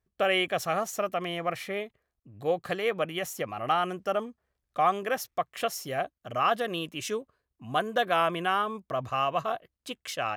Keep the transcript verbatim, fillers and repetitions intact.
नवत्युत्तरैकसहस्रतमे वर्षे गोखलेवर्यस्य मरणानन्तरं काङ्ग्रेस् पक्षस्य राजनीतिषु मन्दगामिनां प्रभावः चिक्षायते।